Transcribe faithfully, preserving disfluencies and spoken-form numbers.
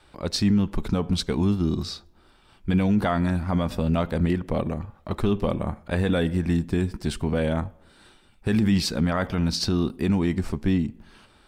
og teamet på Knuppen skal udvides. Men nogle gange har man fået nok af melboller, og kødboller er heller ikke lige det, det skulle være. Heldigvis er miraklernes tid endnu ikke forbi,